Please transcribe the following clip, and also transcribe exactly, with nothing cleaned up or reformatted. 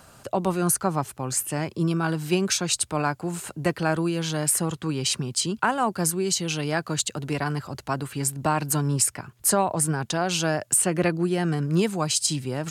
obowiązkowa w Polsce i niemal większość Polaków deklaruje, że sortuje śmieci, ale okazuje się, że jakość odbieranych odpadów jest bardzo niska, co oznacza, że segregujemy niewłaściwie